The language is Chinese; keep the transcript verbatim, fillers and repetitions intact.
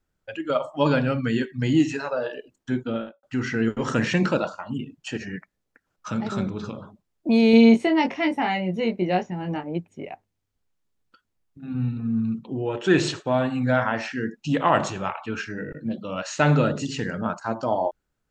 这个我感觉每一每一集它的这个就是有很深刻的含义，确实很哎，你很独特。你现在看下来，你自己比较喜欢哪一集啊？嗯，我最喜欢应该还是第二集吧，就是那个三个机器人嘛，他到